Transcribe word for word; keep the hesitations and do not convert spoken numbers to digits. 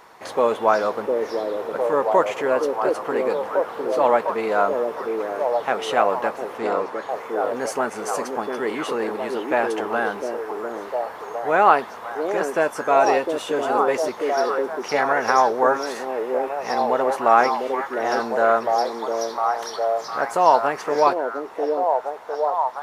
exposed wide open. But for a portraiture, that's that's pretty good. It's all right to be uh, have a shallow depth of field. And this lens is six point three. Usually you would use a faster lens. Well, I guess that's about it. Just shows you the basic camera and how it works and what it was like. And um, that's all. Thanks for watching.